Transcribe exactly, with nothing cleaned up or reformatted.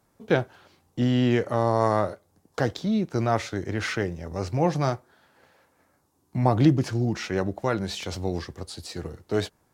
И э, какие-то наши решения, возможно, могли быть лучше. Я буквально сейчас Волжу процитирую. То есть